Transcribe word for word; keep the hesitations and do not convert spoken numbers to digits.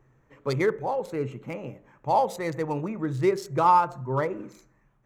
But here Paul says you can. Paul says that when we resist God's grace,